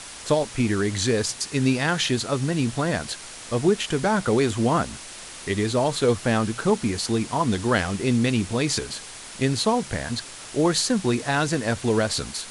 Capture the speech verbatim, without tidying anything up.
Saltpeter exists in the ashes of many plants, of which tobacco is one. It is also found copiously on the ground in many places, in salt pans, or simply as an efflorescence.